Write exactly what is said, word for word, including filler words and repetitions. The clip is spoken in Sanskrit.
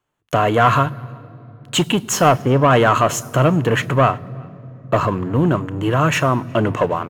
तायाः चिकित्सासेवायाः स्तरं दृष्ट्वा अहं नूनं निराशाम् अनुभवामि।